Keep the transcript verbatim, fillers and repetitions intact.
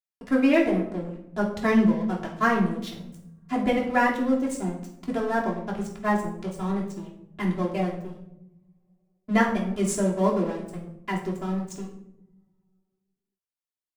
The career therefore of Turnbull of the high notions had been a gradual descent to the level of his present dishonesty and vulgarity. Nothing is so vulgarizing as dishonesty.